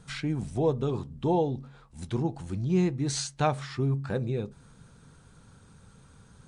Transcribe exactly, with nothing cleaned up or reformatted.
в водах дол вдруг в небе ставшую комету.